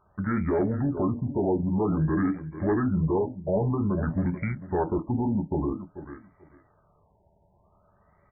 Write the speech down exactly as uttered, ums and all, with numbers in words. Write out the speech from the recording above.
ಯಾವುದೂ ಪರಿಚಿತವಾಗಿಲ್ಲ ಎಂದರೆ ತ್ವರೆಯಿಂದ ಆನ್ಲೈನ್ನಲ್ಲಿ ಹುಡುಕಿ ಸಾಕಷ್ಟು ದೊರೆಯುತ್ತದೆ.